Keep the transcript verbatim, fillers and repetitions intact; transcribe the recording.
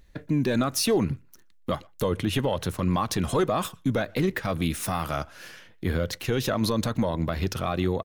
Captain der Nation. Ja, deutliche Worte von Martin Heubach über L K W-Fahrer. Ihr hört Kirche am Sonntagmorgen bei Hitradio